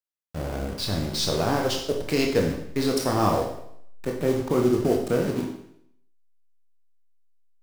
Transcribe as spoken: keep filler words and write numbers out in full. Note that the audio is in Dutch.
Uh, zijn salaris opkrikken, is het verhaal. Kijk even Corrie de Bop, hè.